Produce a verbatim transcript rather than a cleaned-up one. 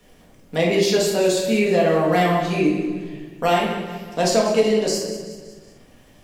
Maybe it's just those few that are around you, right? Let's don't get into